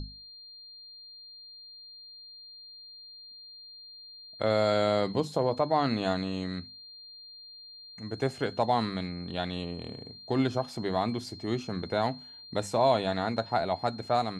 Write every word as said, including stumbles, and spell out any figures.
أه بص، هو طبعا يعني بتفرق طبعا من يعني كل شخص بيبقى عنده السيتويشن بتاعه. بس اه يعني عندك حق، لو حد فعلا